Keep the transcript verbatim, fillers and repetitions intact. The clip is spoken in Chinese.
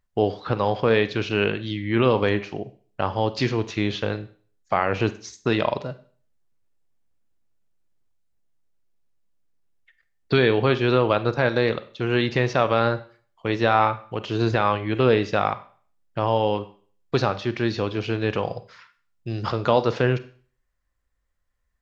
我可能会就是以娱乐为主，然后技术提升反而是次要的。对，我会觉得玩的太累了，就是一天下班回家，我只是想娱乐一下，然后不想去追求就是那种嗯很高的分